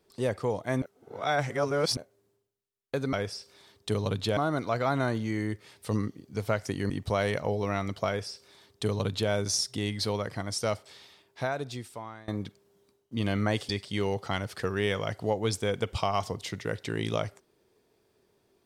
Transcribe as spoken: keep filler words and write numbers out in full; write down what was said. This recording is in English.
Yeah, cool. And I got Lewis at the base, do a lot of jazz. At the moment, like I know you from the fact that you you play all around the place, do a lot of jazz gigs, all that kind of stuff. How did you find, you know, make it your kind of career? Like what was the, the path or trajectory like?